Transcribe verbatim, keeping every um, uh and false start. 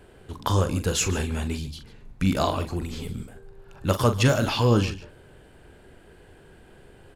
القائد سليماني بأعينهم. لقد جاء الحاج